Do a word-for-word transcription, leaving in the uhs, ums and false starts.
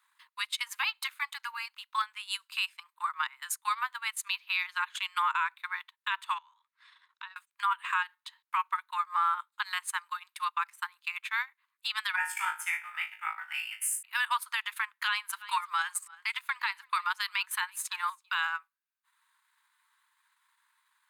which is very different to the way people in the U K think korma is. Korma, the way it's made here, is actually not accurate at all. I've not had proper korma unless I'm going to a Pakistani caterer. Even the restaurants here don't make it properly. It's, I mean, also, there are different kinds of kormas. There are different kinds of kormas, so it makes sense, you know, uh,